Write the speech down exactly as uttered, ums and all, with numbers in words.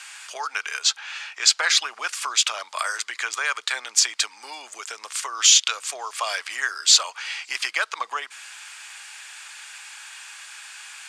important it is, especially with first-time buyers, because they have a tendency to move within the first uh, four or five years. So if you get them a great